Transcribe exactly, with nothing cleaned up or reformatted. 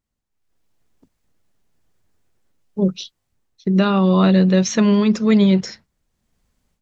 Pô, que, que da hora, deve ser muito bonito.